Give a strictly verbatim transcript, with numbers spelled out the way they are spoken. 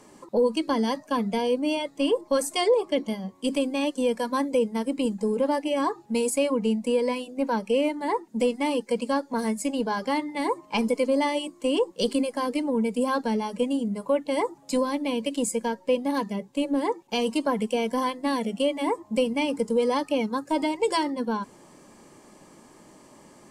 ඕගේ පළාත් කණ්ඩායමේ ඇති හොස්ටල් එකට. ඉතින් නෑ ගිය ගමන් දෙන්නගේ පින්තූර වගේ මේසේ උඩින් තියලා ඉන්නේ වගේම දෙන්න එක ටිකක් මහන්සි නිවා ගන්න ඇඳට වෙලා ඉත්තේ එකිනෙකාගේ මූණ දිහා බලාගෙන ඉන්නකොට ජුවන් ඇයට කිස් එකක් දෙන්න හදද්දිම ඇයිගේ බඩ කෑ ගහන්න අරගෙන දෙන්න එකතු වෙලා කෑමක් හදන්න ගන්නවා.